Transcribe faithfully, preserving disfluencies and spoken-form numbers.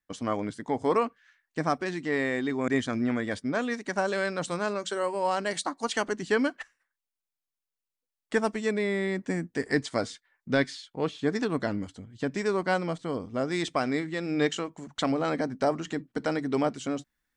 στον αγωνιστικό χώρο και θα παίζει και λίγο Redemption από μια μεριά στην άλλη και θα λέω ένα στον άλλο, ξέρω εγώ, αν έχεις τα κότσια πέτυχέ με, και θα πηγαίνει τε, τε, έτσι φάση. Εντάξει, όχι, γιατί δεν το κάνουμε αυτό. Γιατί δεν το κάνουμε αυτό. Δηλαδή οι Ισπανοί βγαίνουν έξω, ξαμολάνε κάτι τάβλους και πετάνε και ντομάτες ένας